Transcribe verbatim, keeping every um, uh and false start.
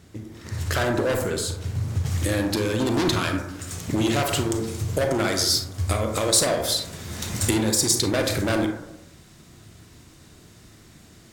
kind offers. And uh, in the meantime, we have to organize our, ourselves in a systematic manner.